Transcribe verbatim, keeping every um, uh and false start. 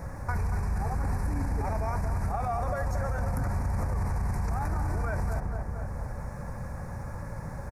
Araba. Abi arabayı çıkarın.